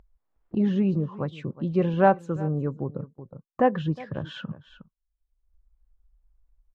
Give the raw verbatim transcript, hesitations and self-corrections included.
И жизнь ухвачу, и держаться за нее буду. Так жить хорошо.